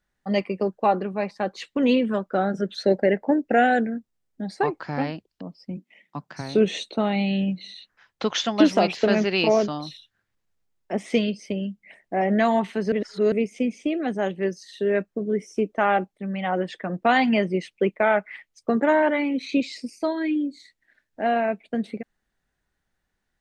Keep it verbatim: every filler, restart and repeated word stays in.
onde é que aquele quadro vai estar disponível, caso a pessoa queira comprar. Não sei, Ok, pronto, assim. ok. Sugestões. Tu Tu costumas muito sabes, também fazer isso? podes. Assim, sim. Ah, não a fazer o serviço em si, mas às vezes a publicitar determinadas campanhas e explicar se comprarem X sessões, ah, portanto fica